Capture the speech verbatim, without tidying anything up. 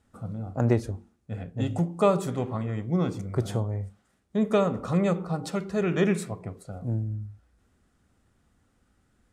하면 안 되죠. 예, 네. 이 국가 주도 방역이 무너지는 그쵸, 거예요. 예. 그러니까 강력한 철퇴를 내릴 수밖에 없어요. 음.